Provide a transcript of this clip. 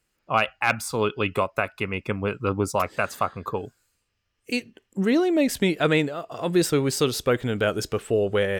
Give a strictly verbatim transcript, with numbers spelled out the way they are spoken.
I absolutely got that gimmick and was like, that's fucking cool. It really makes me, I mean, obviously we've sort of spoken about this before where